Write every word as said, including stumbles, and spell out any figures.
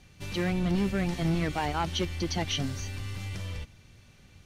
during maneuvering and nearby object detections.